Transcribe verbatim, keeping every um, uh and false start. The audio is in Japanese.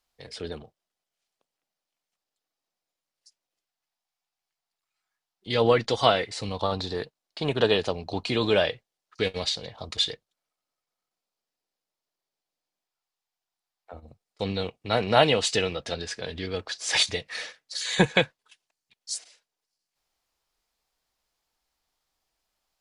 えそれでも。いや、割と、はい、そんな感じで。筋肉だけで多分ごキロぐらい増えましたね、半年で。うん、そんな、な、何をしてるんだって感じですかね、留学先で。